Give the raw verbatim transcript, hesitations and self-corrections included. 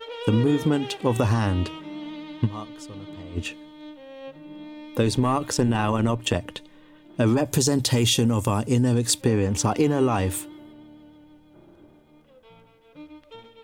The movement of the hand, marks on a page. Those marks are now an object, a representation of our inner experience, our inner life.